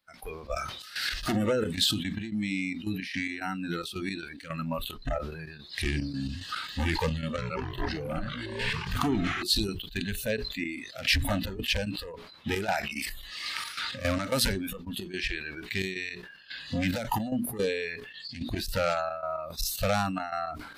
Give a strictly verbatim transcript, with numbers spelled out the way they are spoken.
Come mio padre ha vissuto i primi dodici anni della sua vita finché non è morto il padre, che morì quando mio padre era molto giovane, e quindi mi considero a tutti gli effetti al cinquanta per cento dei laghi. È una cosa che mi fa molto piacere perché mi dà comunque in questa strana